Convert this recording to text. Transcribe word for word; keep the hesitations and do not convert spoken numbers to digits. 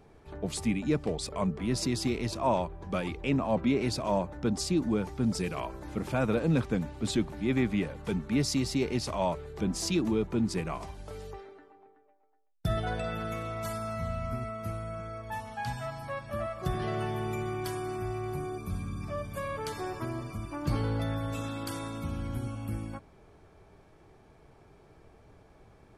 Of stuur 'n e-pos aan b c c s a by n a b s a punt co punt z a. Vir verdere inligting besoek w w w punt b c c s a punt co punt z a.